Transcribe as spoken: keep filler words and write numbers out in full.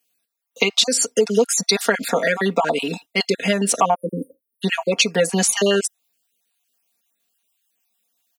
it just, it looks different for everybody. It depends on, you know, what your business is.